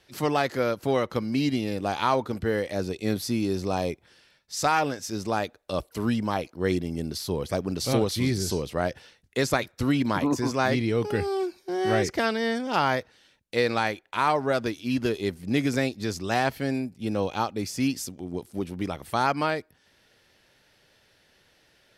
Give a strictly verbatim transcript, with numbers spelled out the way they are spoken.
For like a for a comedian, like I would compare it as an M C is like silence is like a three mic rating in the Source. Like when the Source oh, was the Source, right? It's like three mics. It's like mediocre. Mm, eh, right. It's kind of all right. And like I'd rather either if niggas ain't just laughing, you know, out their seats, which would be like a five mic.